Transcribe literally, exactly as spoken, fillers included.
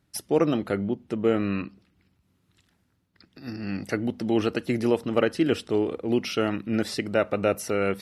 спорным, как будто бы как будто бы уже таких делов наворотили, что лучше навсегда податься